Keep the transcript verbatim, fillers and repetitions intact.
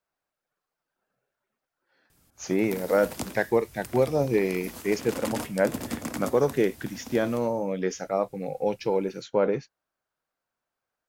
Sí, ¿verdad? ¿Te acuer- te acuerdas de, de ese tramo final? Me acuerdo que Cristiano le sacaba como ocho goles a Suárez